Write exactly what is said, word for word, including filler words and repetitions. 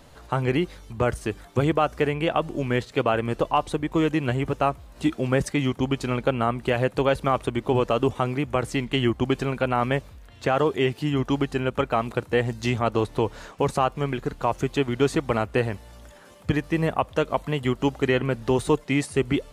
Hungry birds. वही बात करेंगे अब उमेश के बारे में। तो आप सभी को यदि नहीं पता कि उमेश के यूट्यूब चैनल का नाम क्या है तो गाइस मैं आप सभी को बता दूं, हंग्री बर्ड्स इनके यूट्यूब चैनल का नाम है। चारों एक ही यूट्यूब चैनल पर काम करते हैं, जी हाँ दोस्तों, और साथ में मिलकर काफ़ी अच्छे वीडियो से बनाते हैं। प्रीति ने अब तक अपने यूट्यूब करियर में दो सौ तीस से भी